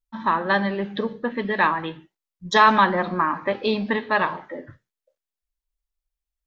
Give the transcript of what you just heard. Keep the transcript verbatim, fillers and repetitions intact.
Una falla nelle truppe federali, già male armate e impreparate.